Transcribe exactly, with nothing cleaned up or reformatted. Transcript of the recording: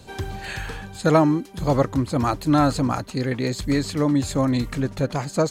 سلام خبركم سمعتنا سمعتي راديو اس بي اس لومي سوني كلتا تحساس